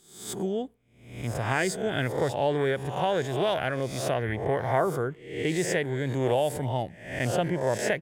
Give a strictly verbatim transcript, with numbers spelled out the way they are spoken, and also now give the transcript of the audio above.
school, into high school, and of course all the way up to college as well. I don't know if you saw the report, Harvard, they just said we're going to do it all from home. And some people are upset